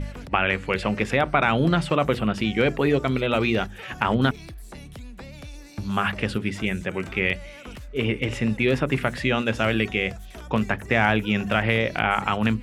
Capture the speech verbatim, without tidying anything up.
para el esfuerzo, aunque sea para una sola persona. Si yo he podido cambiarle la vida a una, más que suficiente, porque el sentido de satisfacción de saber de que contacté a alguien, traje a, a una empresa